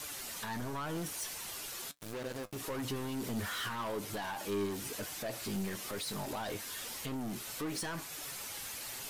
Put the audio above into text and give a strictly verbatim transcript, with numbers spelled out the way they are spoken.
analyze what other people are doing and how that is affecting your personal life. And for example,